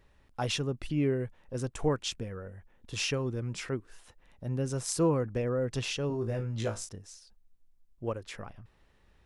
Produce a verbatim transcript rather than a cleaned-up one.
I shall appear as a torch-bearer to show them truth, and as a sword-bearer to show them justice. What a triumph.